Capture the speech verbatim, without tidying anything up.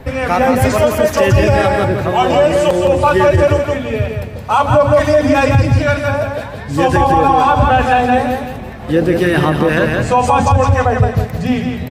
काफी जबरदस्त स्टेज है, मैं आपको दिखाऊंगा। आप लोग के लिए वीआईपी चेयर है, ये देखिए, ये देखिए यहाँ पे है सोफा छोड़ के बैठे जी।